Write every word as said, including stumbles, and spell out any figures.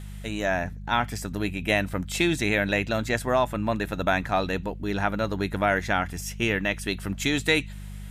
A uh, Artist of the Week again from Tuesday here in Late Lunch. Yes, we're off on Monday for the bank holiday, but we'll have another week of Irish artists here next week from Tuesday.